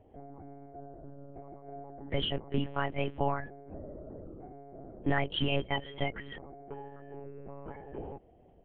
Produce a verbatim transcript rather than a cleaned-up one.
Bishop b five a four. Knight g eight f six.